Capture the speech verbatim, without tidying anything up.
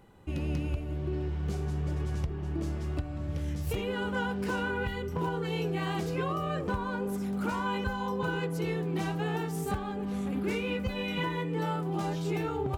Feel the current pulling at your lungs. Cry the words you never sung and grieve the end of what you